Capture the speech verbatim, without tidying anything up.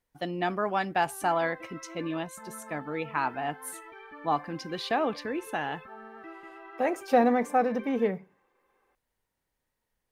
the number one bestseller, Continuous Discovery Habits. Welcome to the show, Teresa. Thanks, Jen. I'm excited to be here.